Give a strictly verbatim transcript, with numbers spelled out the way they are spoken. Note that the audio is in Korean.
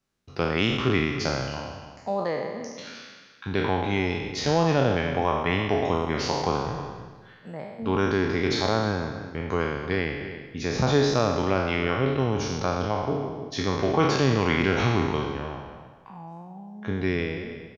어떤 에이프릴 있잖아요. 어, 네. 근데 거기에 채원이라는 멤버가 메인 보컬이었었거든요. 네. 노래를 되게 잘하는 멤버였는데 이제 사실상 논란 이후에 활동을 중단을 하고 지금 보컬 트레이너로 일을 하고 있거든요. 아... 근데